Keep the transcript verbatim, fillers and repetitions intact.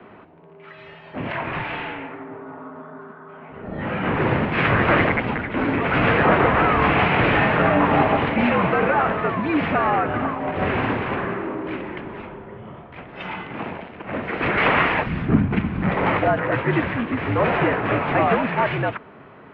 Ability is not yet. I don't have enough.